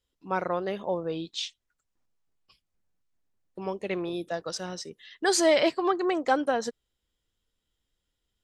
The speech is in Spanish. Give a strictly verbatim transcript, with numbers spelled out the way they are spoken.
marrones o beige, como en cremita, cosas así. No sé, es como que me encanta ese